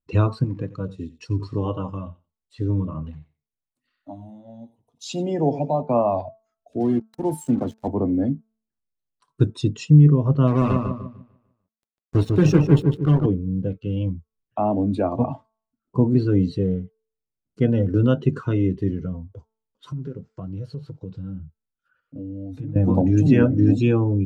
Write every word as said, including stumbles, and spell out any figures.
대학생 때까지 춤 프로 하다가 지금은 안 해. 아 취미로 하다가 거의 프로 수준까지 가 버렸네. 그치. 취미로 하다가 그 스페셜 포스라고 있는데 게임. 아 뭔지 알아. 거 거기서 이제 걔네 루나틱 하이 애들이랑 막 상대로 많이 했었었거든. 오 걔네 생각보다 막 엄청 류지영 유명했네. 류지영